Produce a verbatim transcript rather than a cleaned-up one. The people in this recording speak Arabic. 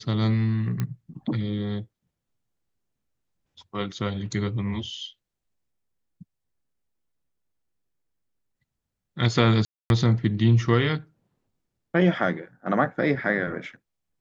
مثلا آه، سؤال سهل كده في النص. أسأل مثلا في الدين شوية. أي حاجة، أنا معاك في أي حاجة يا باشا.